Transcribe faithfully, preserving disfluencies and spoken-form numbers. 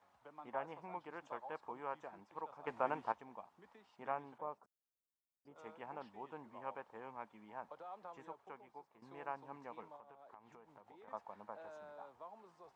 이란이 핵무기를 절대 보유하지 않도록 하겠다는 다짐과 이란과 이 제기하는 모든 위협에 대응하기 위한 지속적이고 긴밀한 협력을 거듭 강조했다고 백악관은 밝혔습니다.